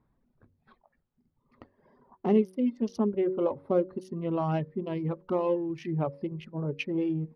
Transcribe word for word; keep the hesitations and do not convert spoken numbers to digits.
And if there's just somebody with a lot of focus in your life, you know, you have goals, you have things you want to achieve,